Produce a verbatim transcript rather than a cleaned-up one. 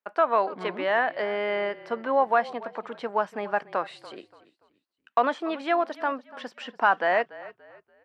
ratował u ciebie, y, to było właśnie to poczucie własnej wartości. Ono się nie wzięło też tam przez przypadek.